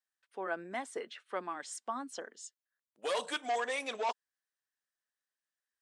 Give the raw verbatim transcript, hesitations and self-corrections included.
for a message from our sponsors. Well, good morning and welcome.